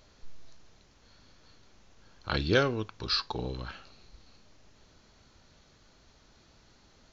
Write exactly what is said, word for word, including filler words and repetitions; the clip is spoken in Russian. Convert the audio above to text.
а я вот пушкова